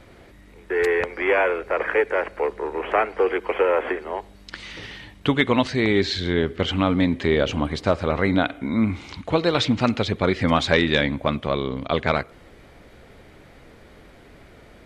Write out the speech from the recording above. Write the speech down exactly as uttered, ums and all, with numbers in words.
de enviar tarjetas por, por los santos y cosas así, ¿no? Tú que conoces eh, personalmente a Su Majestad, a la Reina, ¿cuál de las infantas se parece más a ella en cuanto al, al carácter?